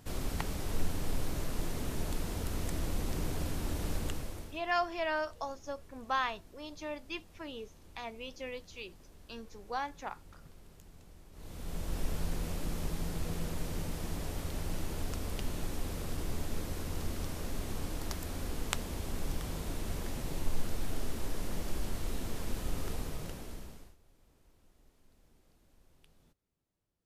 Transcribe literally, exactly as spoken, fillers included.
Hero Hero also combined Winter Deep Freeze and Winter Retreat into one track.